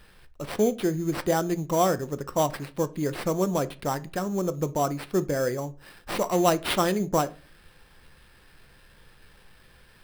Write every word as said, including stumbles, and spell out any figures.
A soldier who was standing guard over the crosses for fear someone might drag down one of the bodies for burial saw a light shining bright